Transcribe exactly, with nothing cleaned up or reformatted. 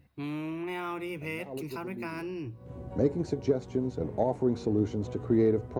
อืมไม่เอาดิเพชรกินข้าวด้วยกัน Making suggestions and offering solutions to creative